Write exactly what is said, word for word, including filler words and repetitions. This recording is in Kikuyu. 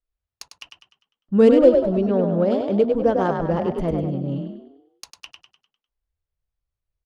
Mweri w'ikumi n'umwe ni kuragabura itari nini.